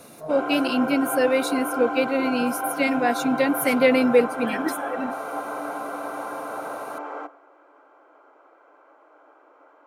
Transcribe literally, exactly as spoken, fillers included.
Spokane Indian Reservation is located in eastern Washington, centered in Belpinet.